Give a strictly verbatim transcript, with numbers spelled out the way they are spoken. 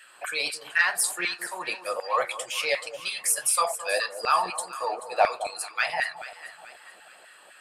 Created hands-free coding dot org to share techniques and software that allow me to code without using my hand.